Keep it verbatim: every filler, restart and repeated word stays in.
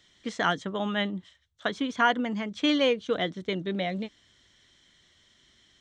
Altså, hvor man præcis har det, men han tillægges jo altid den bemærkning